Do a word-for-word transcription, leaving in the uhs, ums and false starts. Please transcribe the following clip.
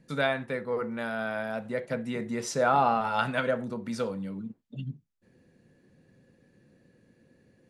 studente con eh, A D H D e D S A ne avrei avuto bisogno. quindi-